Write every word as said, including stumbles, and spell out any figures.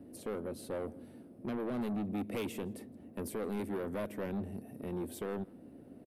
service. So number one, they need to be patient, and certainly if you're a veteran and you've served,